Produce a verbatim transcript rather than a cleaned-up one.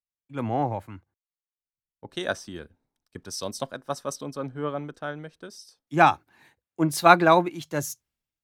Reglement hoffen. Okay, Asil. Gibt es sonst noch etwas, was du unseren Hörern mitteilen möchtest? Ja, und zwar glaube ich, dass